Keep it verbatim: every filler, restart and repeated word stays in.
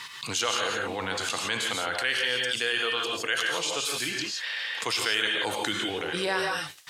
zag, we hoorden net een fragment van haar. Kreeg je het idee dat het oprecht was, dat verdriet? Voor zover je erover kunt horen. Ja,